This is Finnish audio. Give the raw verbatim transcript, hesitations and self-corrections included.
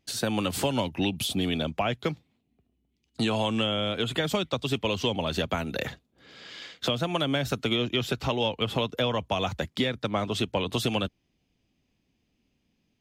semmoinen Phono Clubs-niminen paikka, johon, jos käy soittaa tosi paljon suomalaisia bändejä. Se on semmoinen mesta, että jos et halua, jos haluat Eurooppaa lähteä kiertämään tosi paljon, tosi monet